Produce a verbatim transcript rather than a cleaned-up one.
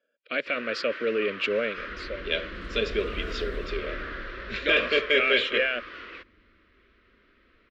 I found myself really enjoying it. So. Yeah, it's nice to be able to beat the circle too. Huh? Oh, gosh, yeah.